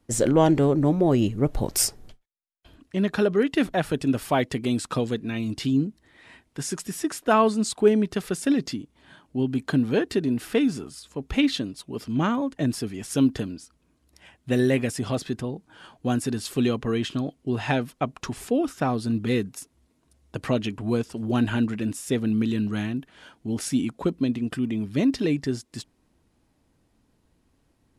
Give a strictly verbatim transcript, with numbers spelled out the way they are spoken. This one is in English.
Lwando Nomoi reports. In a collaborative effort in the fight against COVID nineteen, the sixty-six thousand square meter facility will be converted in phases for patients with mild and severe symptoms. The Legacy Hospital, once it is fully operational, will have up to four thousand beds. The project, worth one hundred seven million rand, will see equipment including ventilators distributed